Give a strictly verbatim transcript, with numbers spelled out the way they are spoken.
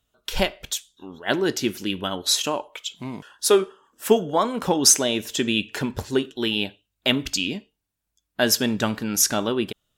kept relatively well stocked. Mm. So for one coal lathe to be completely empty, as when Duncan Scarlowi